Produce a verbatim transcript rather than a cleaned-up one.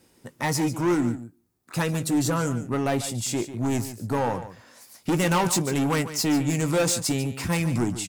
as he grew, came into his own relationship with God. He then ultimately went to university in Cambridge,